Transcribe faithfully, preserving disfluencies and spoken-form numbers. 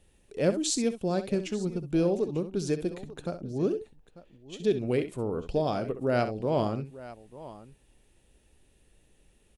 Ever see a flycatcher with a bill that looked as if it could cut wood? She didn't wait for a reply, but rattled on.